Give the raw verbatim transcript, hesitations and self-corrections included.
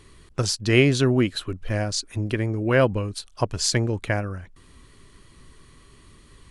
Thus days or weeks would pass in getting the whaleboats up a single cataract.